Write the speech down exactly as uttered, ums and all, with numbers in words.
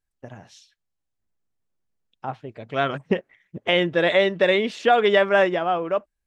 Tras. África, claro. Entré, entré en shock y ya en plan, ya va, Europa.